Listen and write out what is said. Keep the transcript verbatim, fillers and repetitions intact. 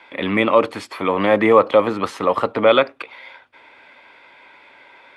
المين ارتست في الاغنيه دي هو ترافيس، بس لو خدت بالك